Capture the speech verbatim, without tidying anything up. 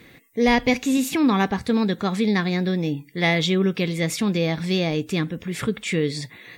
La perquisition dans l'appartement de Corville n'a rien donné. La géolocalisation des R V a été un peu plus fructueuse.